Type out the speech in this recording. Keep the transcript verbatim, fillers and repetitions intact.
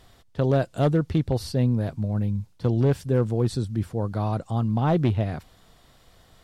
to let other people sing that morning, to lift their voices before God on my behalf.